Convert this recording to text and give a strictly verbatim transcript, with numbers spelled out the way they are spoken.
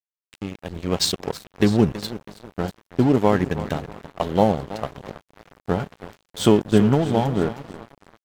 and U S support. They wouldn't, right? It would have already been done a long time ago, right? So they're no longer